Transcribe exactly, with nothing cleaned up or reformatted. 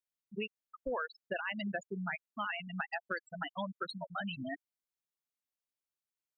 week course that I'm investing my time and my efforts and my own personal money in,